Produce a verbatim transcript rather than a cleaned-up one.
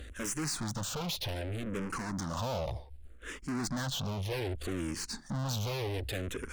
As this was the first time he'd been called to the hall, he was naturally very pleased, and was very attentive.